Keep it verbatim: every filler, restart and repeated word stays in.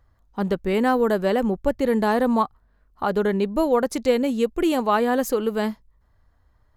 அந்த பேனாவோட விலை முப்பத்தி இரண்டாயிரமாம். அதோட நிப்ப உடைச்சிட்டேன்னு எப்படி என் வாயால சொல்லுவேன்?